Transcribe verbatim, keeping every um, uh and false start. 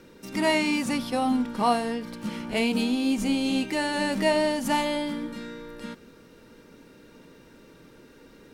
Gräsig und kalt, ein eisiger Gesell.